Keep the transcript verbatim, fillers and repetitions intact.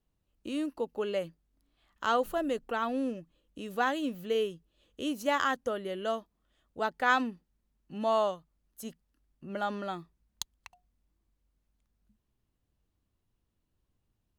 inkokole aufeme klawu ivare ivlei ivia atolielo wakam mo tik mlan mlan